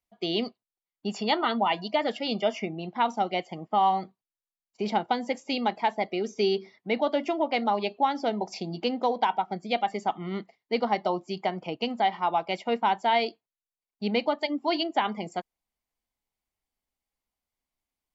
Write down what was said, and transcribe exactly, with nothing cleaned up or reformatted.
點。而前一晚華爾街就出現咗全面拋售嘅情況。市場分析師麥卡錫表示，美國對中國嘅貿易關稅目前已經高達百分之一百四十五，呢個係導致近期經濟下滑嘅催化劑。而美國政府已經暫停實